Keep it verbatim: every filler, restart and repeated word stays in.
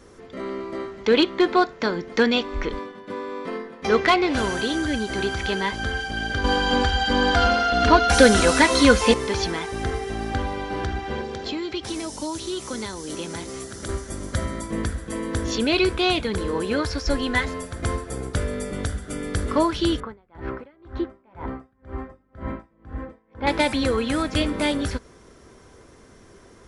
ドリップポットウッドネック。ろ過布をリングに取り付けます。ポットにろ過器をセットします。中挽きのコーヒー粉を入れます。湿る程度にお湯を注ぎます。コーヒー粉が膨らみきったら、再びお湯を全体に注ぎ